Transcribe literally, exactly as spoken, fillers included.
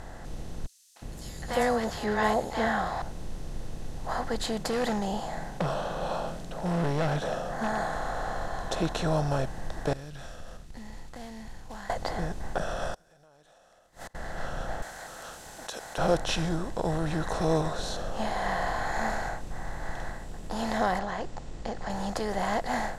There with you right now. What would you do to me? Uh, don't worry, I'd take you on my bed. Then what? Then, uh, then I'd t- touch you over your clothes. Yeah. You know I like it when you do that.